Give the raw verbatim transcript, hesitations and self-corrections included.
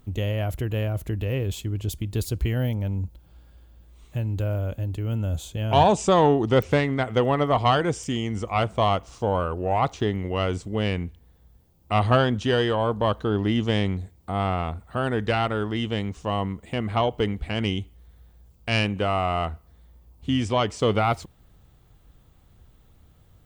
day after day after day as she would just be disappearing and and uh, and doing this. Yeah. Also, the thing that the one of the hardest scenes I thought for watching was when uh, her and Jerry Orbach are leaving. Uh, her and her dad are leaving from him helping Penny, and uh, he's like, so that's